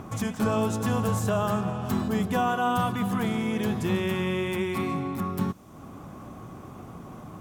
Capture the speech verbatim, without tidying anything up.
Too close to the sun, we gotta be free today.